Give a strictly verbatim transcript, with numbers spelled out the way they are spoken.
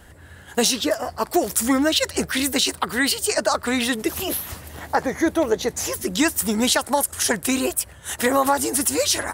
Значит, я окол твоим, значит, и крис, значит, окружите, это окружит дефис. А ты что, значит, физ, гест, мне сейчас в Москву, что ли, переть? Прямо в одиннадцать вечера?